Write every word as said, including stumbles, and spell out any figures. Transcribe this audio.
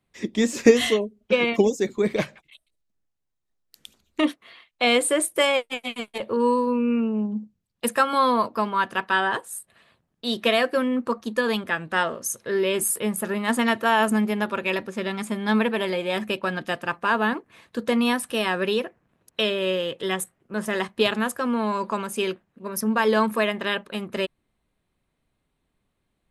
¿Qué es eso? que ¿Cómo se juega? es este un es como como atrapadas y creo que un poquito de encantados. Les en sardinas enlatadas no entiendo por qué le pusieron ese nombre, pero la idea es que cuando te atrapaban, tú tenías que abrir eh, las o sea, las piernas como como si el como si un balón fuera a entrar entre